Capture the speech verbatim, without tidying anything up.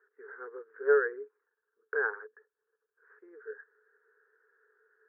You have a very bad fever.